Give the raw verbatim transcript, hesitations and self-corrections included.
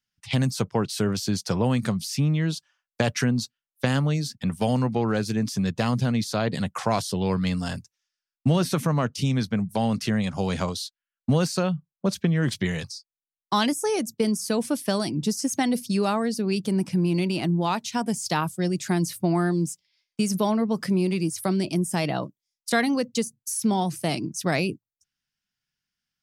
tenant support services to low-income seniors, veterans, families, and vulnerable residents in the downtown east side and across the lower mainland. Melissa from our team has been volunteering at Holy House. Melissa, what's been your experience? Honestly, it's been so fulfilling just to spend a few hours a week in the community and watch how the staff really transforms these vulnerable communities from the inside out, starting with just small things, right?